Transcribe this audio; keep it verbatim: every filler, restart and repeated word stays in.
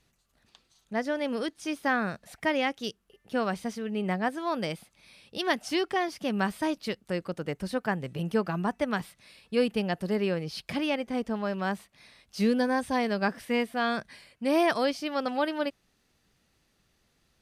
ラジオネームうっちーさん、すっかり秋、今日は久しぶりに長ズボンです。今中間試験真っ最中ということで図書館で勉強頑張ってます。良い点が取れるようにしっかりやりたいと思います。じゅうななさいの学生さんねえ、美味しいものもりもり